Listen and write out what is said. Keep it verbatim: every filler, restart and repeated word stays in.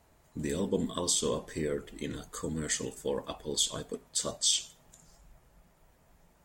The album also appeared in a commercial for Apple's iPod Touch.